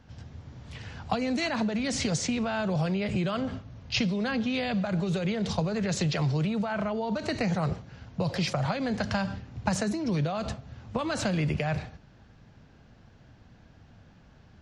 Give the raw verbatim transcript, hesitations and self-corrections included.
آینده رهبری سیاسی و روحانی ایران، چگونگی برگزاری انتخابات ریاست جمهوری و روابط تهران با کشورهای منطقه پس از این رویداد و مسائل دیگر